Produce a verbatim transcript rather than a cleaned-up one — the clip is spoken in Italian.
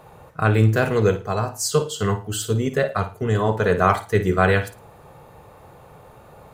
All'interno del palazzo sono custodite alcune opere d'arte di vari artisti.